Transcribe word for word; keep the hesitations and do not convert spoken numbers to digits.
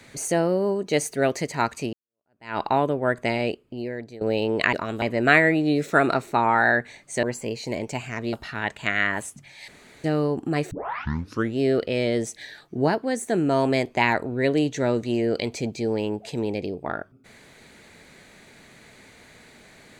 So just thrilled to talk to you about all the work that you're doing. I, um, I've admired you from afar, so conversation and to have you podcast. So my f- for you is, what was the moment that really drove you into doing community work?